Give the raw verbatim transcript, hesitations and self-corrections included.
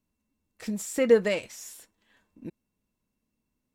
consider this.